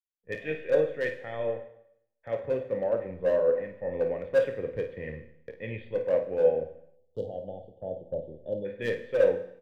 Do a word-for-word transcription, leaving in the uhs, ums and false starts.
it just illustrates how how close the margins are in Formula One, especially for the pit team. Any slip up will, will have massive consequences, and this did. So